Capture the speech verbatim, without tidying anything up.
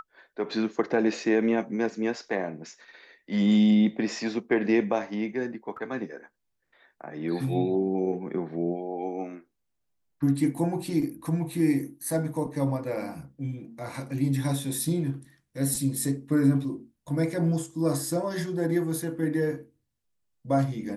Então, eu preciso fortalecer a minha, minhas, minhas pernas. E preciso perder barriga de qualquer maneira. Aí eu sim. vou, eu vou. Porque como que, como que, sabe qual que é uma da, um, a, ra- a linha de raciocínio? É assim, você, por exemplo, como é que a musculação ajudaria você a perder barriga,